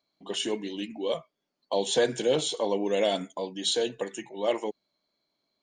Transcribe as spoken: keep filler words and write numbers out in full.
Educació bilingüe, els centres elaboraran el disseny particular del currículum.